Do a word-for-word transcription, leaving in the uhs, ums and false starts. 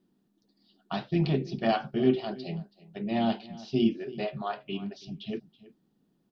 I think it's about bird hunting, but now I can see that that might be misinterpreted.